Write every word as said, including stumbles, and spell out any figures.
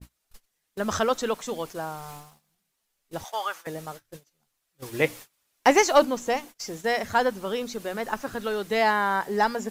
למחלות שלא קשורות לחורף ולמערכת הנשימה. מעולה. אז יש עוד נושא, שזה אחד הדברים שבאמת אף אחד לא יודע למה זה